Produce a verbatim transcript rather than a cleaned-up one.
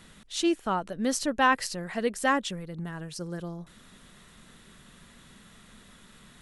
She thought that Mister Baxter had exaggerated matters a little.